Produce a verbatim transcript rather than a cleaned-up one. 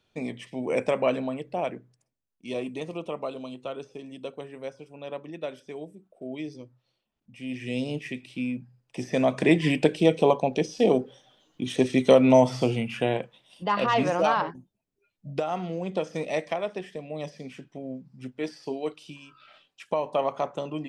Sim, é, tipo, é trabalho humanitário. E aí, dentro do trabalho humanitário, você lida com as diversas vulnerabilidades. Você ouve coisa de gente que, que você não acredita que aquilo aconteceu. E você fica, nossa, gente, é, Dá é raiva, não dá? bizarro. Dá muito, assim, é cada testemunha, assim, tipo, de pessoa que, tipo, ah, eu tava catando